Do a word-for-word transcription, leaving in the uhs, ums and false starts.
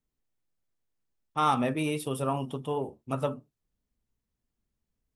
हाँ मैं भी यही सोच रहा हूँ तो तो मतलब